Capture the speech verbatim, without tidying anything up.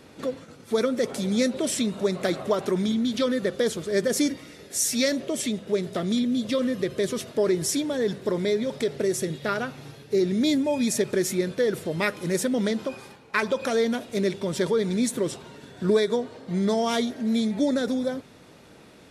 fueron de quinientos cincuenta y cuatro mil millones de pesos, es decir, ciento cincuenta mil millones de pesos por encima del promedio que presentara el mismo vicepresidente del FOMAC, en ese momento, Aldo Cadena, en el Consejo de Ministros. Luego, no hay ninguna duda